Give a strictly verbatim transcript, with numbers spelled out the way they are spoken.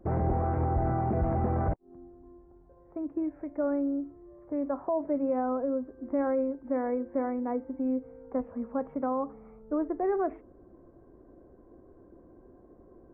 Thank you for going through the whole video. It was very, very, very nice of you to actually watch it all. It was a bit of a